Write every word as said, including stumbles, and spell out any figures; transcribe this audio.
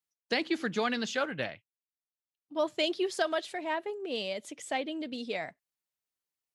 thank you for joining the show today. Well, thank you so much for having me. It's exciting to be here.